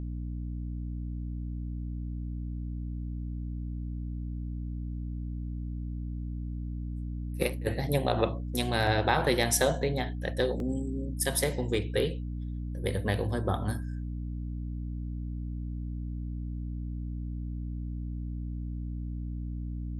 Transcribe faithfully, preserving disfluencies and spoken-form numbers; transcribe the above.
Ok, được đó. Nhưng mà nhưng mà báo thời gian sớm tí nha, tại tớ cũng sắp xếp công việc tí, tại vì đợt này cũng hơi bận á.